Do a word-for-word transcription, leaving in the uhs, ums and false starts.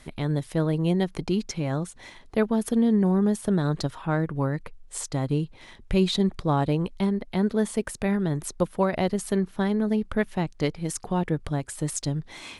and the filling in of the details, there was an enormous amount of hard work, study, patient plotting, and endless experiments before Edison finally perfected his quadruplex system